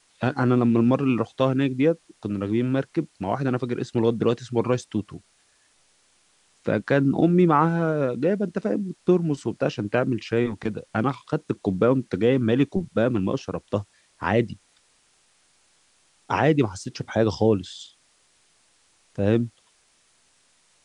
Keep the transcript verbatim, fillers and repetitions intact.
انا لما المره اللي رحتها هناك ديت كنا راكبين مركب مع واحد انا فاكر اسمه لغايه دلوقتي، اسمه الريس توتو. فكان امي معاها جايبه انت فاهم الترمس وبتاع عشان تعمل شاي وكده، انا خدت الكوبايه وانت جاي مالي كوبايه من الماء شربتها عادي. عادي ما حسيتش بحاجه خالص. فاهم.